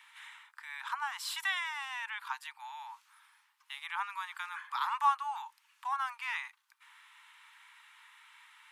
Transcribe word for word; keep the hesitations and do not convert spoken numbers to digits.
그 하나의 시대를 가지고 얘기를 하는 거니까는 안 봐도 뻔한 게